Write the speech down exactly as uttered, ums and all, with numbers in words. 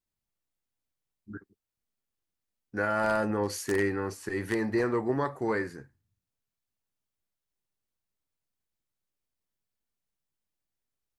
Ah, não sei, não sei. Vendendo alguma coisa.